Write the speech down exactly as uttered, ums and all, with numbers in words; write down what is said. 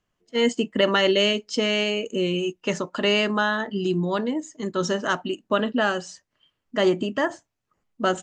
Sí, crema de leche, eh, queso crema, limones. Entonces apli- pones las galletitas, vas